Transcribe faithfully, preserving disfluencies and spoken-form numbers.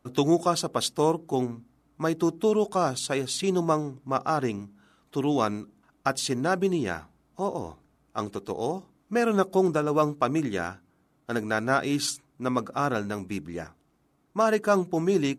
Tungo ka sa pastor kung may tuturo ka sa sino mang maaring turuan at sinabi niya, oo, ang totoo, meron akong dalawang pamilya na nagnanais na mag-aral ng Biblia. Maaari kang pumili